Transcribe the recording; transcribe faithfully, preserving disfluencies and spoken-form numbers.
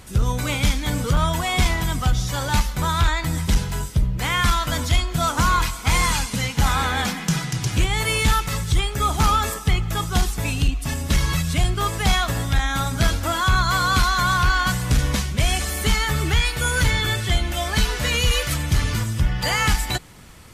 Glowing and glowing, a bushel of fun. Now the jingle hop has begun. Giddy up, jingle horse, pick up those feet. Jingle bell around the clock. Mix and mingle in a jingling beat. That's the